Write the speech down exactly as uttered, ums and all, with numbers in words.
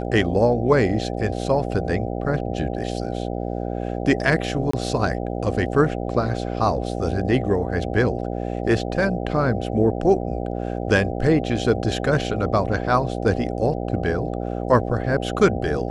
a long ways in softening prejudices. The actual site of a first-class house that a Negro has built is ten times more potent than pages of discussion about a house that he ought to build or perhaps could build.